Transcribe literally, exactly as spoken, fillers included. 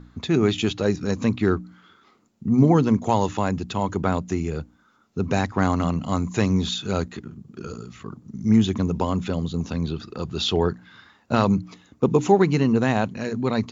too. It's just I, I think you're more than qualified to talk about the uh, the background on on things uh, uh, for music in the Bond films and things of, of the sort. Um, but before we get into that, uh, what I